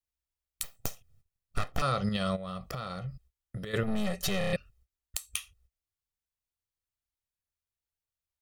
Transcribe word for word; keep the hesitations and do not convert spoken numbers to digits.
Apar nyawa apar beru mia achiel.